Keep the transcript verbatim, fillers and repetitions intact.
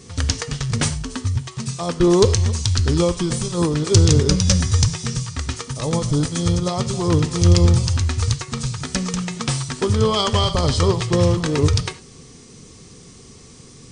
Àdó èyàn fi sínú òye àwọn tèmi ládùúgbò mi o. Olúwa má bàa ṣó ń gbọ́ mi o.